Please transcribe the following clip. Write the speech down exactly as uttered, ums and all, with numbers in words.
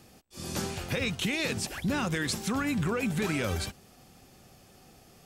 Hey kids, now there's three great videos.